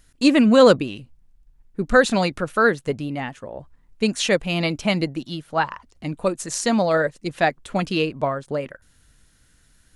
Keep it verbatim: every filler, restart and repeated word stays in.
Even Willoughby, who personally prefers the D natural, thinks Chopin intended the E flat and quotes a similar effect twenty-eight bars later.